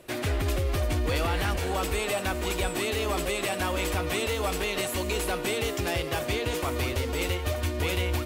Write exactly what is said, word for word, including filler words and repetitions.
We wanangu wa mbele anapiga mbele, wa mbele anaweka mbele, wa mbele sogeza mbele, tunaenda mbele kwa mbele mbele mbele.